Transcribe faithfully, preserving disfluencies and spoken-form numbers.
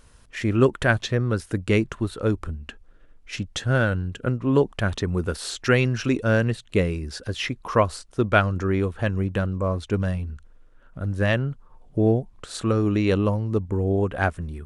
She looked at him as the gate was opened. She turned and looked at him with a strangely earnest gaze as she crossed the boundary of Henry Dunbar's domain, and then walked slowly along the broad avenue.